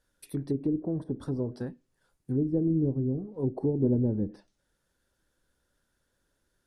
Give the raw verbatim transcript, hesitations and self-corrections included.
difficulté quelconque se présentait, nous l'examinerions au cours de la navette.